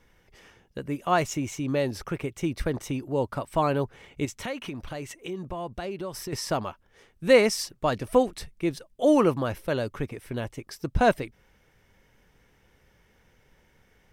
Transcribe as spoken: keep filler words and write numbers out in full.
that the I C C Men's Cricket T twenty World Cup final is taking place in Barbados this summer. This, by default, gives all of my fellow cricket fanatics the perfect